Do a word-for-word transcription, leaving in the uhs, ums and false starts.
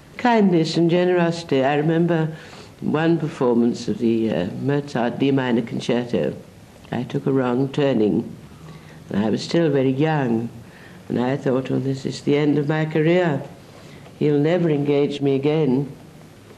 Kindness and generosity. I remember one performance of the uh, Mozart D minor concerto. I took a wrong turning, and I was still very young, and I thought, oh, this is the end of my career. He'll never engage me again.